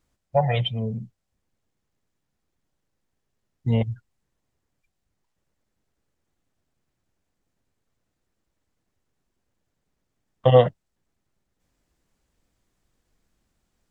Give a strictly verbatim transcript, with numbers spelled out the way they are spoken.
Realmente, não. Sim. Ah,